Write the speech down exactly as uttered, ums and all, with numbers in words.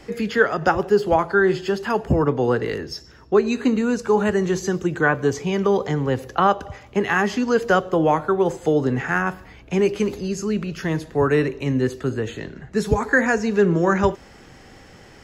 The feature about this walker is just how portable it is. What you can do is go ahead and just simply grab this handle and lift up, and as you lift up, the walker will fold in half and it can easily be transported in this position. This walker has even more help